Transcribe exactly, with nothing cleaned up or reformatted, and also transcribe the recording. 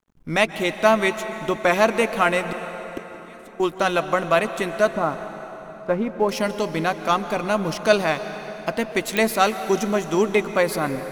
ਮੈਂ ਖੇਤਾਂ ਵਿੱਚ ਦੁਪਹਿਰ ਦੇ ਖਾਣੇ ਦੀਆਂ ਸਹੂਲਤਾਂ ਲੱਭਣ ਬਾਰੇ ਚਿੰਤਤ ਹਾਂ। ਸਹੀ ਪੋਸ਼ਣ ਤੋਂ ਬਿਨਾਂ ਕੰਮ ਕਰਨਾ ਮੁਸ਼ਕਲ ਹੈ ਅਤੇ ਪਿਛਲੇ ਸਾਲ ਕੁਝ ਮਜ਼ਦੂਰ ਡਿੱਗ ਪਏ ਸਨ।